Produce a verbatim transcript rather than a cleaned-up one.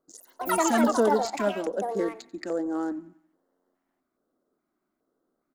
And some sort of struggle appeared to be going on.